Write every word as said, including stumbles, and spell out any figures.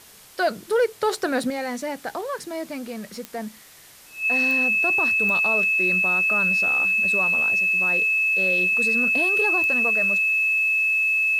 To, tuli tosta myös mieleen se, että ollaanko me jotenkin sitten ää, tapahtuma-alttiimpaa kansaa, me suomalaiset, vai ei? Kun siis mun henkilökohtainen kokemus